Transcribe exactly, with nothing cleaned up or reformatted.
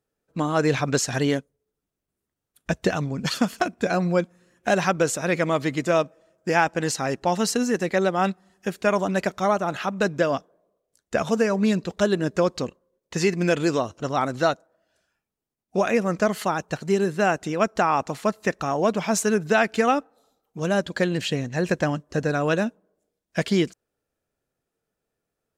مع هذه الحبة السحرية التأمل التأمل الحبة السحرية كما في كتاب The Happiness Hypothesis يتكلم عن افترض أنك قرأت عن حبة دواء تأخذها يوميا تقلل من التوتر، تزيد من الرضا، رضا عن الذات، وأيضا ترفع التقدير الذاتي والتعاطف والثقة وتحسن الذاكرة ولا تكلف شيئا. هل تتناولها؟ أكيد.